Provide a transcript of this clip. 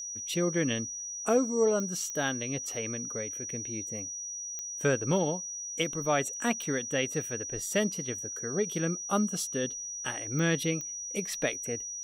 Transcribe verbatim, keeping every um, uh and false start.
of children and overall understanding attainment grade for computing. Furthermore, it provides accurate data for the percentage of the curriculum understood at emerging, expected,